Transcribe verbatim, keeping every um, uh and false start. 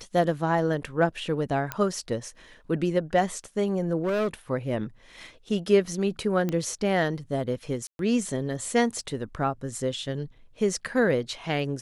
suspect that a violent rupture with our hostess would be the best thing in the world for him. He gives me to understand that if his reason assents to the proposition, his courage hangs